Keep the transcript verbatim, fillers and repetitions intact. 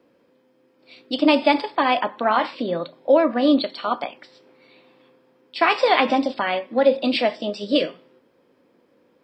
You can identify a broad field or range of topics. Try to identify what is interesting to you.